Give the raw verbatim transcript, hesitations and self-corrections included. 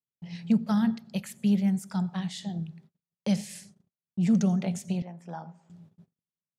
You can't experience compassion if you don't experience love.